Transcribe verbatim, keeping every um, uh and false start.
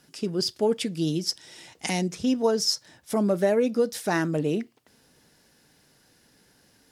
He was Portuguese, and he was from a very good family.